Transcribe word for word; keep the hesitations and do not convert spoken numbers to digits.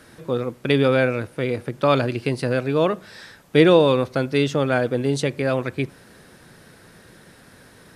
previo a haber efectuado las diligencias de rigor, pero no obstante ello, la dependencia queda un registro